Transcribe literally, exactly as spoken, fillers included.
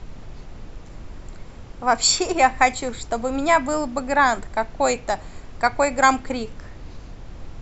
вообще я хочу чтобы у меня был бэкграунд какой то какой грамм крик